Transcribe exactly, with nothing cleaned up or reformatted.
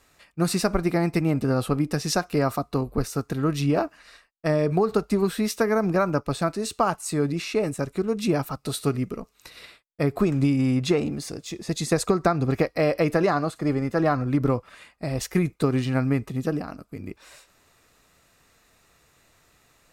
Non si sa praticamente niente della sua vita, si sa che ha fatto questa trilogia, è molto attivo su Instagram, grande appassionato di spazio, di scienza, archeologia, ha fatto sto libro. E quindi James, se ci stai ascoltando, perché è, è italiano, scrive in italiano, il libro è scritto originalmente in italiano, quindi